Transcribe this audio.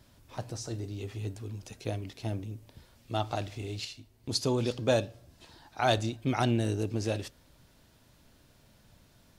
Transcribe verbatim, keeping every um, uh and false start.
حتى الصيدلية فيها الدواء المتكامل كاملين، ما قال فيها أي شيء. مستوى الإقبال عادي، مع أن مازال